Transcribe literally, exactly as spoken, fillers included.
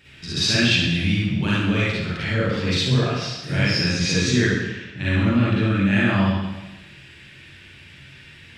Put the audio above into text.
His ascension, he went away to prepare a place for us, right? As he says here, and what am I doing now?